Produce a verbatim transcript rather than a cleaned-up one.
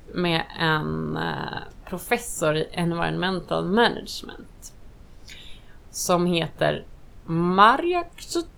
med en professor i environmental management som heter Marja